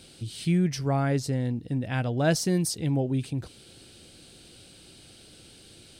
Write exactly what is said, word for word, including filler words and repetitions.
a huge rise in, in adolescence in what we can